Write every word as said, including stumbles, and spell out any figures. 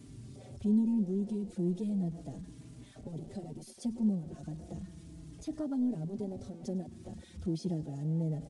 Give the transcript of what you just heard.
비누를 물게 불게 해놨다. 머리카락에 수채구멍을 박았다. 책가방을 아무데나 던져놨다. 도시락을 안 내놨다.